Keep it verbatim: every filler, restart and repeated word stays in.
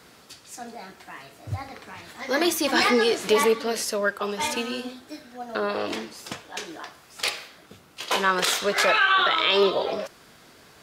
Some damn private. That's a private. Let me see if I can get Disney Plus to work on this T V. Um, and I'm gonna switch up the angle.